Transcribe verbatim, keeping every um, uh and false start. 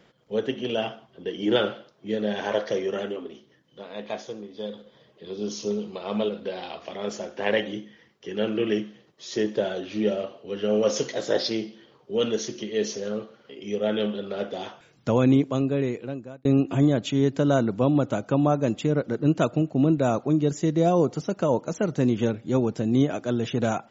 watakila da Iran yana harkar uranium ne don ai kasar Niger yanzu sun mu'amala da Faransa ta rage kenan dole sai ta juya wajen wasu ƙasashe wanda suke iya sayan uranium din nata. Ta wani bangare rangadin hanya ce ta laluban matakan magance raɗaɗin takunkumin da ƙungiyar sai da yawo ta saka wa ƙasar ta Nijar yau watanni akalla shida.